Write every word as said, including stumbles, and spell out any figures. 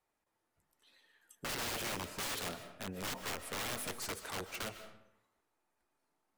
With Louisiana Theatre and the Opera for our effects of culture.